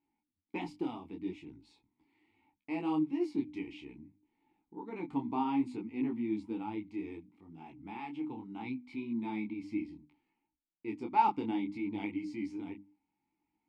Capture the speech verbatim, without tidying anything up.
Best of editions. And on this edition, we're going to combine some interviews that I did from that magical nineteen ninety season. It's about the nineteen ninety season. I